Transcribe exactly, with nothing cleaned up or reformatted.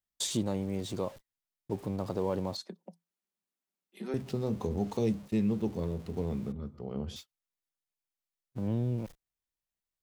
しいなイメージが僕の中ではありますけど。意外となんか僕は行ってのどかなとこなんだなと思いました。うーん。